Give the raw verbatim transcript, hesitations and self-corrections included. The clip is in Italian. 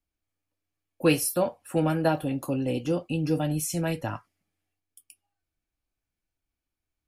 Questo fu mandato in collegio in giovanissima età.